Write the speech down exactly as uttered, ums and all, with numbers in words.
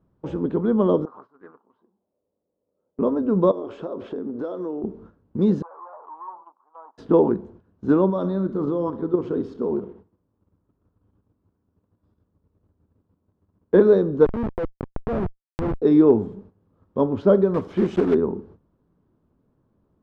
שמקבלים עליו זה חסדים וחוסים. לא מדובר עכשיו שהם דנו מי זה היה הרוב מבחינה היסטורית. זה לא מעניין את הזוהר הקדוש ההיסטוריה. אלה הם דנים במושג איוב, במושג הנפשי של איוב.